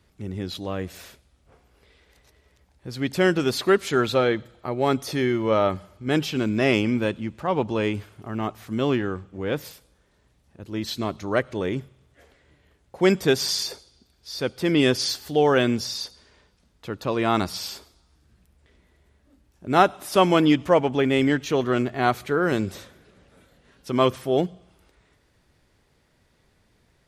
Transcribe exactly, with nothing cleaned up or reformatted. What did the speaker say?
in his life. As we turn to the Scriptures, I, I want to uh, mention a name that you probably are not familiar with, at least not directly. Quintus Septimius Florens Tertullianus. Not someone you'd probably name your children after, and it's a mouthful.